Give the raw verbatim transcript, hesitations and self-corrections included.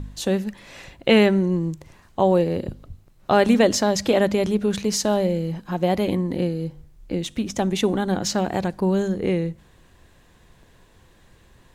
surfe. Øhm, og, øh, og alligevel så sker der det, at lige pludselig så øh, har hverdagen øh, øh, spist ambitionerne, og så er der gået... Øh,